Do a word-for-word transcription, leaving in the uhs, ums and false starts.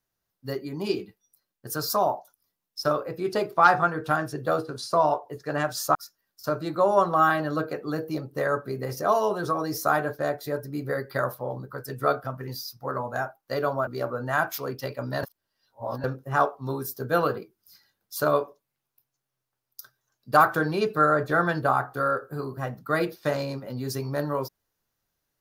that you need. It's a salt. So if you take five hundred times the dose of salt, it's going to have side effects. So if you go online and look at lithium therapy, they say, oh, there's all these side effects. You have to be very careful. And of course, the drug companies support all that. They don't want to be able to naturally take a medicine to help mood stability. So Doctor Nieper, a German doctor who had great fame in using minerals